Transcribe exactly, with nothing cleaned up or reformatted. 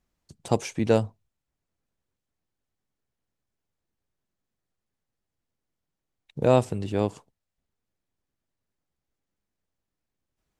Topspieler. Ja, finde ich auch.